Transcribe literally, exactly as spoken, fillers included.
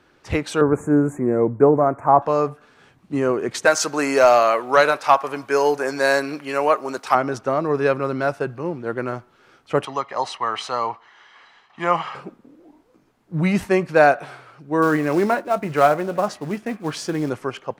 take services, you know, build on top of, you know, extensively uh, right on top of and build, and then, you know what, when the time is done or they have another method, boom, they're gonna start to look elsewhere. So, you know, we think that we're, you know, we might not be driving the bus, but we think we're sitting in the first couple